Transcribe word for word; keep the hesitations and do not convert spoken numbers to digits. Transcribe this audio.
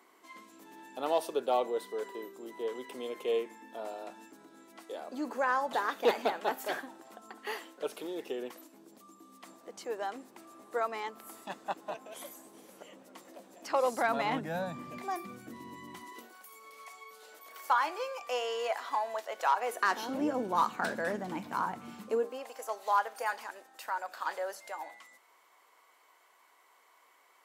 And I'm also the dog whisperer too. We get, we communicate. Uh, yeah. You growl back at him. That's that's communicating. The two of them, bromance. Total bromance. Come on. Finding a home with a dog is actually a lot harder than I thought it would be because a lot of downtown Toronto condos don't